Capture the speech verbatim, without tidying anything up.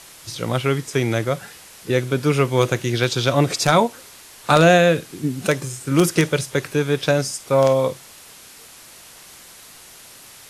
że masz robić co innego. I jakby dużo było takich rzeczy, że on chciał, ale tak z ludzkiej perspektywy często